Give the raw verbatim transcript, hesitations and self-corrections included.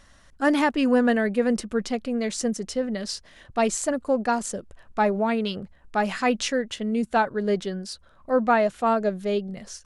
Unhappy women are given to protecting their sensitiveness by cynical gossip, by whining, by high church and New Thought religions, or by a fog of vagueness.